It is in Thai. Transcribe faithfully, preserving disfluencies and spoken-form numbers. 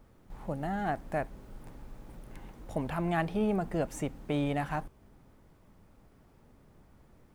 หัวหน้าแต่ผมทำงานที่นี่มาเกือบสิบปีนะครับ